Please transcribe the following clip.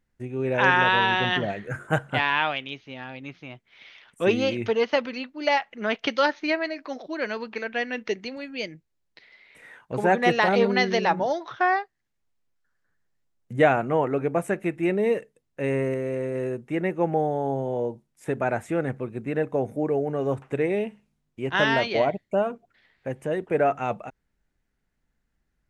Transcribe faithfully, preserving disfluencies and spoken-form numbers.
Así que voy a ir a verla para mi Ah, cumpleaños. ya, buenísima, buenísima. Oye, Sí. pero esa película no es que todas se llamen El Conjuro, ¿no? Porque la otra vez no entendí muy bien. O Como que sea una que es la, eh, una es de la están. monja. Ya, no, lo que pasa es que tiene, eh, tiene como separaciones, porque tiene el conjuro uno, dos, tres, y esta es Ah, la ya. cuarta, ¿cachai? Pero a-